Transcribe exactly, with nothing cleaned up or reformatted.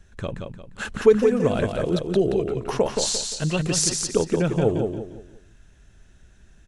Come, come, come. When they arrived, I was bored and cross, and like a sick dog in a hole.